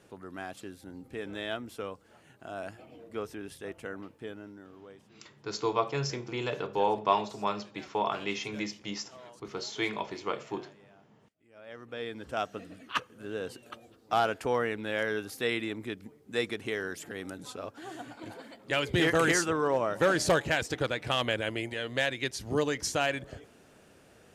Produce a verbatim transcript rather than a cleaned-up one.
their matches and pin them, so uh, go through the state tournament pinning their way through. The Slovakian simply let the ball bounce once before unleashing this beast with a swing of his right foot. You know, everybody in the top of the auditorium there, the stadium, could they could hear her screaming. So yeah, it was being hear, very hear the roar. Very sarcastic with that comment. I mean, uh, Maddie gets really excited.